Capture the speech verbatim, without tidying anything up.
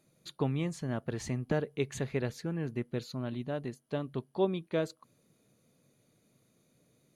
comienzan a presentar exageraciones de personalidades tanto cómicas como